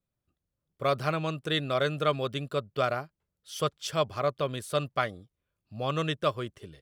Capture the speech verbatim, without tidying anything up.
ପ୍ରଧାନମନ୍ତ୍ରୀ ନରେନ୍ଦ୍ର ମୋଦୀଙ୍କ ଦ୍ୱାରା ସ୍ୱଚ୍ଛ ଭାରତ ମିଶନ ପାଇଁ ମନୋନୀତ ହୋଇଥିଲେ ।